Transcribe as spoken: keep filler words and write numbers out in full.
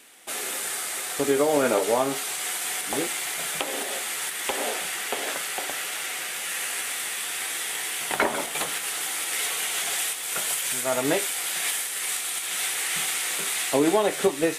Put it all in at once. Yep. Give that a mix. And we want to cook this